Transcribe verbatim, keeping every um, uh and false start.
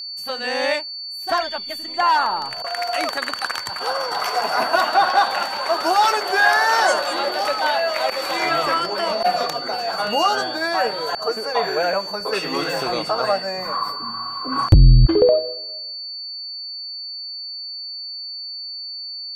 시선을 사로잡겠습니다. 에이 잠깐만. 아, 뭐 하는데? 뭐 하는데? 컨셉이 뭐야 형 컨셉이? 잠깐만해.